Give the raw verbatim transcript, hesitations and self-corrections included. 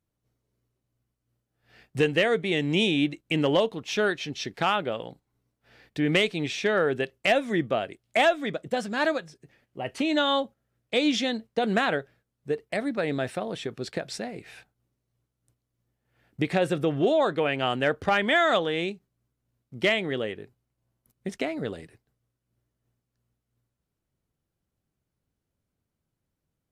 then there would be a need in the local church in Chicago to be making sure that everybody, everybody, it doesn't matter what, Latino, Asian, doesn't matter, that everybody in my fellowship was kept safe. Because of the war going on there, primarily gang-related. It's gang-related.